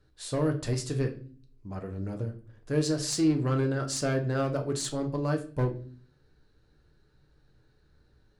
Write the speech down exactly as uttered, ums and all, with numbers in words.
"Saw a taste of it," muttered another. "There's a sea running outside now that would swamp a lifeboat."